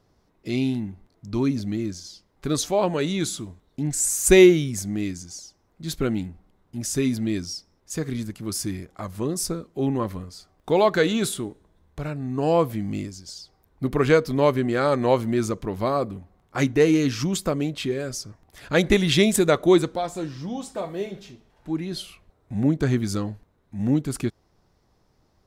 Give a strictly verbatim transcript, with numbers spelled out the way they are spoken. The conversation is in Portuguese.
em dois meses. Transforma isso em seis meses. Diz para mim, em seis meses, você acredita que você avança ou não avança? Coloca isso para nove meses. No projeto nove M A, nove meses aprovado, a ideia é justamente essa. A inteligência da coisa passa justamente por isso. Muita revisão, muitas questões.